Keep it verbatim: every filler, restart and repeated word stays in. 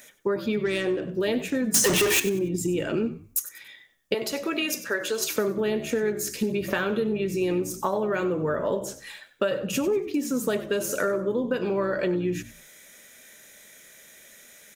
where he ran Blanchard's Egyptian Museum. Antiquities purchased from Blanchard's can be found in museums all around the world, but jewelry pieces like this are a little bit more unusual.